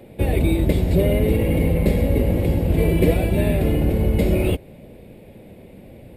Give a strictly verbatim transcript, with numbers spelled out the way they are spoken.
Baggage train.